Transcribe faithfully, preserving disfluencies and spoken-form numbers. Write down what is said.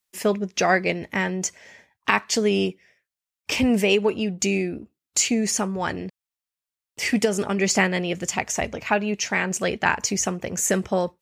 filled with jargon and actually convey what you do to someone who doesn't understand any of the tech side? Like, how do you translate that to something simple